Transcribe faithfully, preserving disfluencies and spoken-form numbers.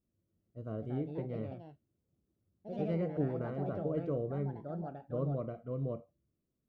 ไอ้สารทีเป็นไงไม่ใช่แค่กูนะไอ้สัตว์พวกไอ้โจแม่งโดนหมดอะโดนหมดอะโดนหมด